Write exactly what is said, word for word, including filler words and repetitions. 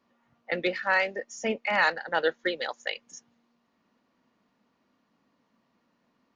and behind Saint Anne another female saint.